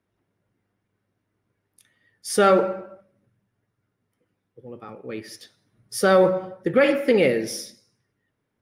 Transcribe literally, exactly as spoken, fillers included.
So, all about waste. So the great thing is,